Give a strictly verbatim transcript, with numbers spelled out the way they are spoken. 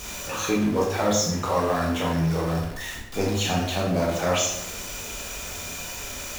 خیلی با ترس این کار رو انجام میدادن، ولی کم کم در ترس